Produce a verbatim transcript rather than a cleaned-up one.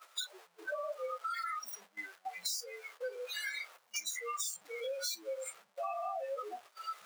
weird way to say it, but just goes to S U F dot I O.